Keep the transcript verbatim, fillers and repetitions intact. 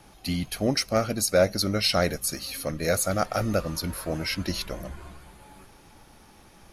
Die Tonsprache des Werkes unterscheidet sich von der seiner anderen sinfonischen Dichtungen.